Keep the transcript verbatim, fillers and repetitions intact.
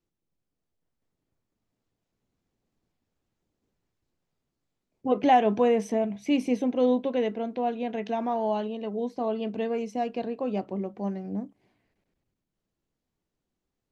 Pues claro, puede ser. Sí, sí, es un producto que de pronto alguien reclama o a alguien le gusta o alguien prueba y dice, ay, qué rico, ya pues lo ponen, ¿no?